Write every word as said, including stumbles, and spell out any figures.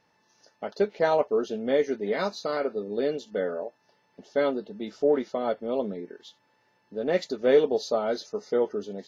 I took calipers and measured the outside of the lens barrel and found it to be forty-five millimeters. The next available size for filters and